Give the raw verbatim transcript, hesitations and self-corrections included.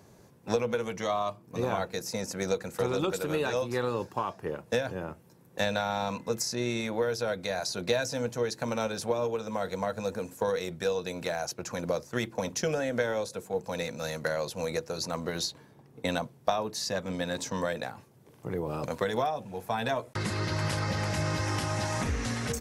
A little bit of a draw when yeah. the market seems to be looking for a little bit of a build. It looks to me like you get a little pop here. Yeah. yeah. And um, let's see, where's our gas? So gas inventory is coming out as well. What are the market? Market looking for a build in gas between about three point two million barrels to four point eight million barrels when we get those numbers in about seven minutes from right now. Pretty wild. Pretty wild. We'll find out.